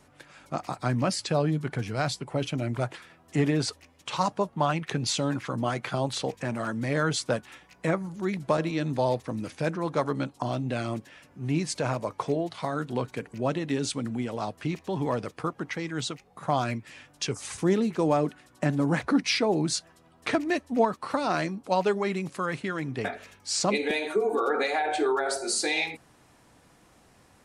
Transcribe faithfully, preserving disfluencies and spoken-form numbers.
Uh, I must tell you, because you asked the question, I'm glad, it is top of mind concern for my council and our mayors that everybody involved from the federal government on down needs to have a cold, hard look at what it is when we allow people who are the perpetrators of crime to freely go out, and the record shows commit more crime while they're waiting for a hearing date. Some- In Vancouver, they had to arrest the same